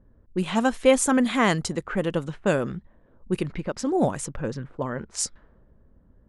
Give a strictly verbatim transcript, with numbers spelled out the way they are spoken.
We have a fair sum in hand to the credit of the firm. We can pick up some more, I suppose, in Florence."